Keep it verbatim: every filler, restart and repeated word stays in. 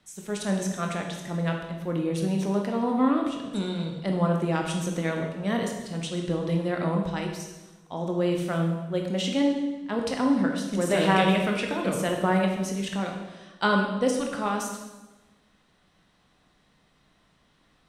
It's the first time this contract is coming up in forty years. We need to look at all of our options. Mm. And one of the options that they are looking at is potentially building their own pipes all the way from Lake Michigan out to Elmhurst, where instead they have getting it from Chicago instead of buying it from the city of Chicago. Um, this would cost